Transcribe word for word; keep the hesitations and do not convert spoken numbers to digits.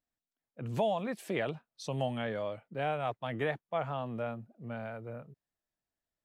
Ett vanligt fel som många gör, det är att man greppar handen med den